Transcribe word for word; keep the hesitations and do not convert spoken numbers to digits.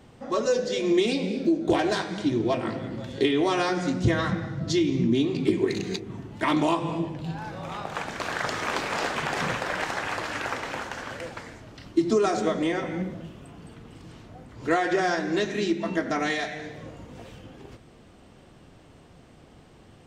无论人民有权啊去我人，诶，我人是听人民的话，敢无？Itulah sebabnya Kerajaan Negeri Pakatan Rakyat